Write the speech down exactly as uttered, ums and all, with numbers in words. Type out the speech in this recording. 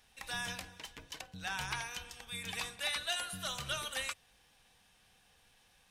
La Virgen de los Dolores.